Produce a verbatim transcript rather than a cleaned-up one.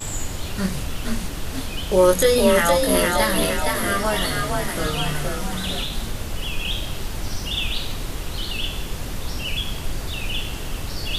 我最近还 OK， 但他会很咳。